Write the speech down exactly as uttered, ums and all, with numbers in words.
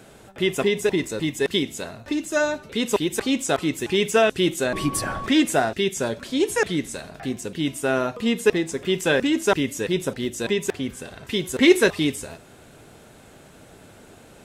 Pizza, pizza, pizza, pizza, pizza, pizza, pizza, pizza, pizza, pizza, pizza, pizza, pizza, pizza, pizza, pizza, pizza, pizza, pizza, pizza, pizza, pizza, pizza, pizza, pizza, pizza, pizza, pizza, pizza, pizza, pizza.